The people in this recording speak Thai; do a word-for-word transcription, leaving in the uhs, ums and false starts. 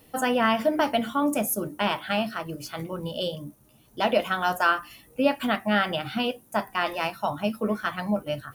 เราจะย้ายขึ้นไปเป็นห้องเจ็ดศูนย์แปดให้ค่ะอยู่ชั้นบนนี้เองแล้วเดี๋ยวทางเราจะเรียกพนักงานเนี่ยให้จัดการย้ายของให้คุณลูกค้าทั้งหมดเลยค่ะ